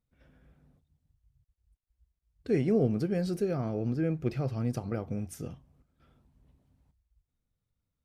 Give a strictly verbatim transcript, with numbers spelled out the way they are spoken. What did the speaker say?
对，因为我们这边是这样啊，我们这边不跳槽你涨不了工资啊。